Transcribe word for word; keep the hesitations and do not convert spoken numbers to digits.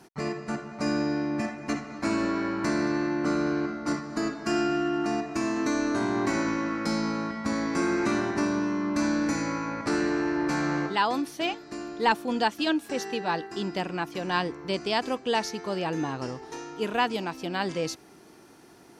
La ONCE, la Fundación Festival Internacional de Teatro Clásico de Almagro y Radio Nacional de España